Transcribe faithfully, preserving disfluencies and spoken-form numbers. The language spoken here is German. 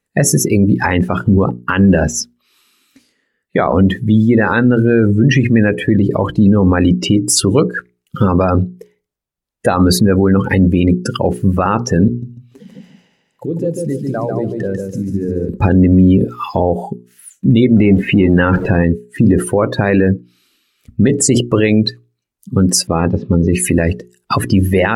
Es ist irgendwie einfach nur anders. Ja, und wie jeder andere wünsche ich mir natürlich auch die Normalität zurück, aber da müssen wir wohl noch ein wenig drauf warten. Grundsätzlich glaube ich, dass diese Pandemie auch neben den vielen Nachteilen viele Vorteile mit sich bringt. Und zwar, dass man sich vielleicht auf die Werte